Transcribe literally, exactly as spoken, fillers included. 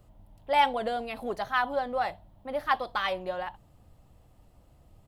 แรงกว่าเดิมไงขู่จะฆ่าเพื่อนด้วยไม่ได้ฆ่าตัวตายอย่างเดียวแล้ว